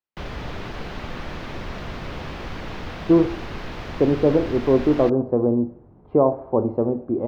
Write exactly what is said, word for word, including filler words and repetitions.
twenty-seven April two thousand seven, twelve forty-seven p m